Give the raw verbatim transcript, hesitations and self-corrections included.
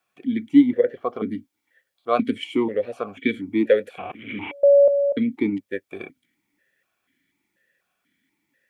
اللي بتيجي في وقت الفترة دي، لو أنت في الشغل لو حصل مشكلة في البيت أو أنت في البيت ممكن ت- ت-